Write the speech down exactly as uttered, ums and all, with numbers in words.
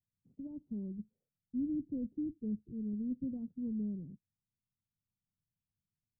threshold, you need to repeat this in a reproducible manner.